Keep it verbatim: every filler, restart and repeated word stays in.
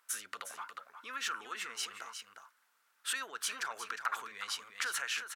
自己不懂了，因为是螺旋形的，所以我经常会被打回原形，这才是